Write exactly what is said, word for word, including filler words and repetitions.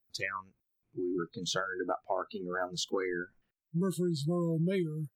town. We were concerned about parking around the square. Murfreesboro Mayor